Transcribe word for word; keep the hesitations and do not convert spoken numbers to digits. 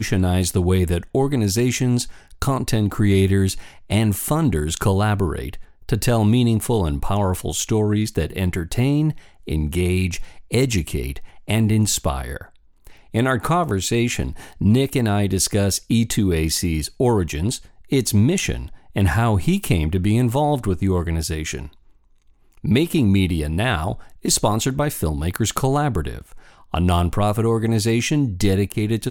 revolutionize the way that organizations, content creators, and funders collaborate to tell meaningful and powerful stories that entertain, engage, educate, and inspire. In our conversation, Nick and I discuss E two A C's origins, its mission, and how he came to be involved with the organization. Making Media Now is sponsored by Filmmakers Collaborative, a nonprofit organization dedicated to